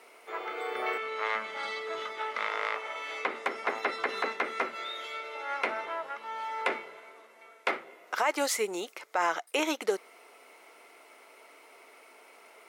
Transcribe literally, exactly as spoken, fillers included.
Radio Scénique par Éric Dottin.